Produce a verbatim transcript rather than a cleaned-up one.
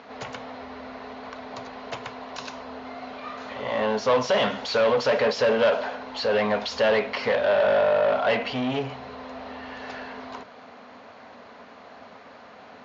And it's all the same. So it looks like I've set it up. Setting up static uh, I P